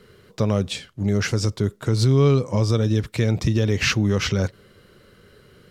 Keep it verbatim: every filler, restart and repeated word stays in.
A nagy uniós vezetők közül, azzal egyébként így elég súlyos lett.